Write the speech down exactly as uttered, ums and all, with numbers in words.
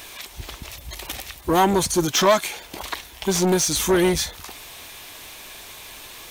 We're almost to the truck. This is Missus Freeze.